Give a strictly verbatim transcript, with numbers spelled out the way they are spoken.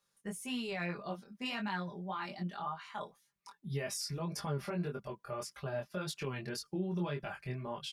the C E O of V M L Y and R Health. Yes, long-time friend of the podcast, Claire first joined us all the way back in March